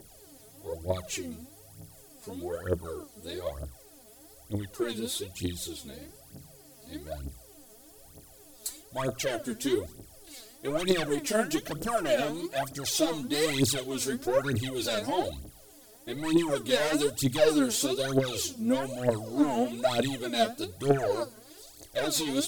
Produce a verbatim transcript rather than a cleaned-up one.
or watching from wherever they are. And we pray this in Jesus' name. Amen. Mark chapter two. And when he had returned to Capernaum, after some days it was reported he was at home. And many were gathered together, so there was no more room, not even at the door. As he was